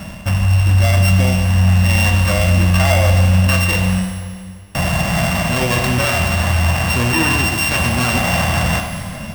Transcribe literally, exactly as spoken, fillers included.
your guide scope, and uh, your power. That's it. No other than that. So here's just a second round.